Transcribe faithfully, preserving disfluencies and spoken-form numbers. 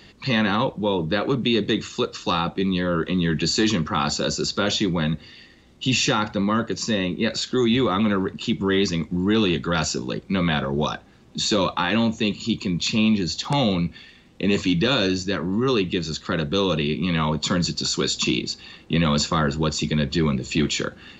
pan out, well, that would be a big flip-flop in your in your decision process, especially when he shocked the market saying, yeah, screw you, I'm going to keep raising really aggressively no matter what. So I don't think he can change his tone. And if he does, that really gives us credibility. You know, it turns it to Swiss cheese, you know, as far as what's he going to do in the future.